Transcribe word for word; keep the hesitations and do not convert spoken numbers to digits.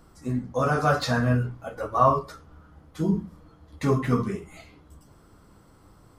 in Oraga Channel at the mouth to Tokyo Bay.